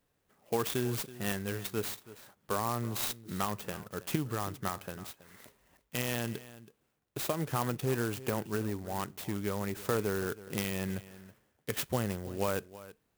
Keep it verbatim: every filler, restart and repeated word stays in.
horses, and there's this bronze mountain, or two bronze mountains. And some commentators don't really want to go any further in explaining what